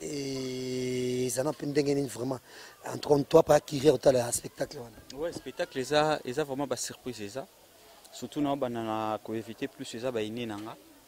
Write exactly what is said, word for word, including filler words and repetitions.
et ça n'a pas de vraiment entre toi pas qui au spectacle. Ouais, spectacle ça, ça vraiment ba surprise ça. Surtout non, bah na ko éviter plus ça bah iné nanga.